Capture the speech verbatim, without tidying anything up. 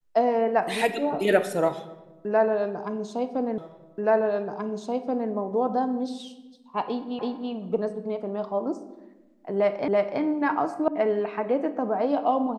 آه لا حاجه بصي. مبهره بصراحه. لا لا لا لا، انا شايفه ان لا لا لا لا، انا شايفه ان الموضوع ده مش حقيقي حقيقي بنسبه مية في المية خالص. لا- لان اصلا الحاجات الطبيعيه اه